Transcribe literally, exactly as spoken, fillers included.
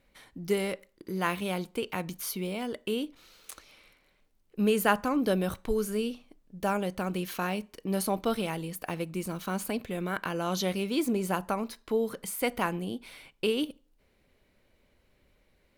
de la réalité habituelle et mes attentes de me reposer dans le temps des fêtes ne sont pas réalistes avec des enfants simplement. Alors, je révise mes attentes pour cette année et